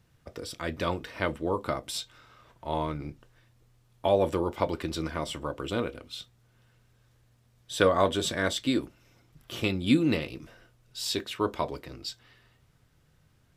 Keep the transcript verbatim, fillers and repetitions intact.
this. I don't have workups on all of the Republicans in the House of Representatives. So I'll just ask you, can you name six Republicans